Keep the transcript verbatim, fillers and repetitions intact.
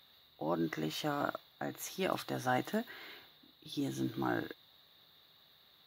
ordentlicher als hier auf der Seite. Hier sind mal